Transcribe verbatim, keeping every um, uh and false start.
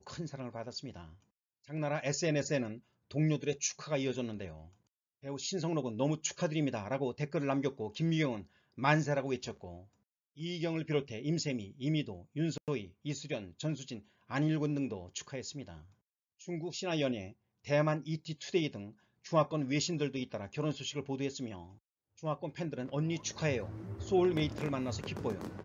큰 사랑을 받았습니다. 장나라 에스엔에스에는 동료들의 축하가 이어졌는데요. 배우 신성록은 너무 축하드립니다 라고 댓글을 남겼고, 김미경은 만세라고 외쳤고, 이희경을 비롯해 임세미, 이미도, 윤소희, 이수련, 전수진, 안일권 등도 축하했습니다. 중국 신화연예, 대만 이티투데이 등 중화권 외신들도 잇따라 결혼 소식을 보도했으며, 중화권 팬들은 언니 축하해요, 소울메이트를 만나서 기뻐요,